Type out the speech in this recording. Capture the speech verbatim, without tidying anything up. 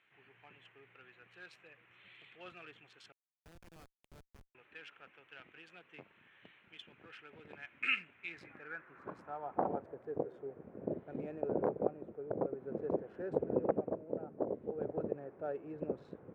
u županijskoj upravi za ceste. Upoznali smo se sa vrlo teška, to treba priznati. Mi smo prošle godine iz interventnih sredstava Hrvatske ceste su namijenile županijskoj upravi za ceste šest milijuna kuna. Ove godine je taj iznos